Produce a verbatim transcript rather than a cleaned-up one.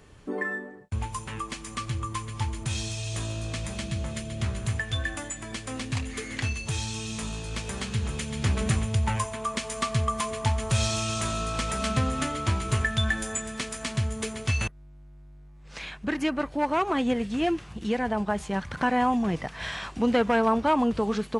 Бірде бір қоғам әйелге ер адамға сияқты қарай алмайды. Бұндай байламға мың тоғыз жүз